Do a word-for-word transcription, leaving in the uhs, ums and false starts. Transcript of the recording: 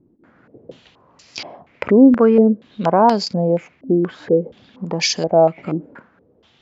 Пробуем разные вкусы дошираков.